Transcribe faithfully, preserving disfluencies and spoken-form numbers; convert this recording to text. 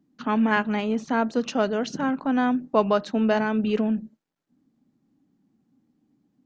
خوام مقنعه سبز و چادر سر کنم با باتوم برم بیرون.